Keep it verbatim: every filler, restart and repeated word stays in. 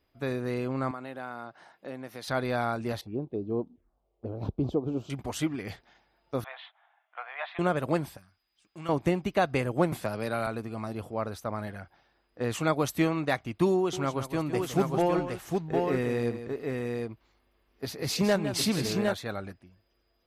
de una manera eh, necesaria al día siguiente. Yo de verdad pienso que eso es imposible. Entonces, lo debía ser una vergüenza, una auténtica vergüenza ver al Atlético de Madrid jugar de esta manera. Es una cuestión de actitud, es una, es una cuestión, cuestión de fútbol, de fútbol. Eh, eh, eh, es, es inadmisible ir así al Atleti.